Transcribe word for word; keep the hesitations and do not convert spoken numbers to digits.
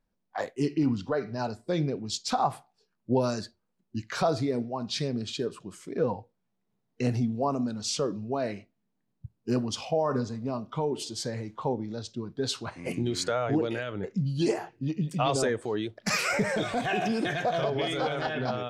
I, it, it was great. Now, the thing that was tough was because he had won championships with Phil and he won them in a certain way, it was hard as a young coach to say, hey, Kobe, let's do it this way. New style, he wasn't having it. Yeah. You, you I'll know. say it for you. I wasn't having it. Uh,